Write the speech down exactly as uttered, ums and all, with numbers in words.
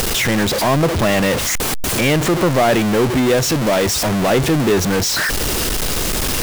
trainers on the planet, and for providing no B S advice on life and business.